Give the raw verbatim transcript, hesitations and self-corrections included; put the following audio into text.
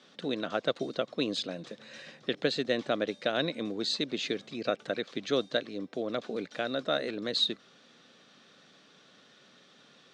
tu in-naħa fuq ta' Queensland. Il-President Amerikan imwissi biex jirtira t-tariffi ġodda li impona fuq il-Kanada, il-Messiku